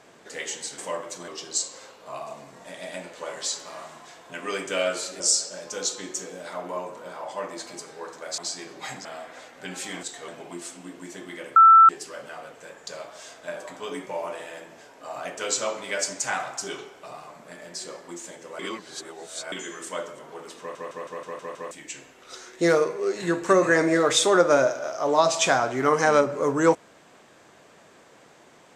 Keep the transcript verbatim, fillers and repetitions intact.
expectations far between coaches um, and, and the players. Um, and it really does, it does speak to how well, how hard these kids have worked the last year to win. Uh, been a few years coach, but we we think we got a kids right now that, that uh, have completely bought in. Uh, it does help when you got some talent too. Um, and, and so we think that like, it will be reflective of what is pro, pro, pro, pro, pro, pro, pro future. You know, your program, you are sort of a, a lost child. You don't have a, a real